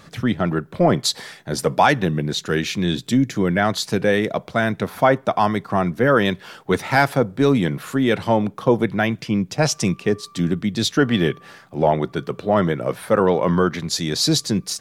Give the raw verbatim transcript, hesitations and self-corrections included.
three hundred points, as the Biden administration is due to announce today a plan to fight the Omicron variant with half a billion free-at-home COVID nineteen testing kits due to be distributed, along with the deployment of federal emergency assistance